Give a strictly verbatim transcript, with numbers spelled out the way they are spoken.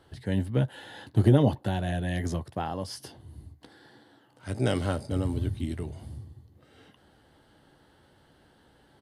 egy könyvbe, de akkor nem adtál erre exakt választ. Hát nem, hát mert nem vagyok író.